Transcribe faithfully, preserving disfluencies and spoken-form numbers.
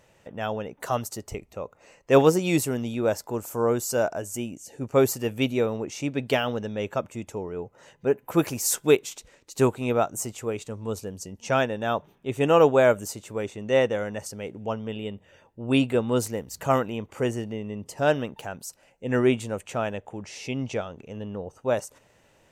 now when it comes to TikTok. There was a user in the U S called Ferosa Aziz who posted a video in which she began with a makeup tutorial but quickly switched to talking about the situation of Muslims in China. Now, if you're not aware of the situation there, there are an estimated one million Uyghur Muslims currently imprisoned in internment camps in a region of China called Xinjiang in the northwest.